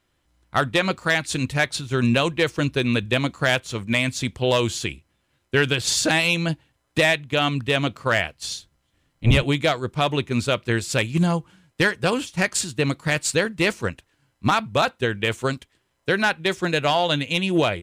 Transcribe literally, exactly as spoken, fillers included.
Our Democrats in Texas are no different than the Democrats of Nancy Pelosi. They're the same dadgum Democrats. And yet we got Republicans up there to say, you know, they're, those Texas Democrats, they're different. My butt, they're different. They're not different at all in any way.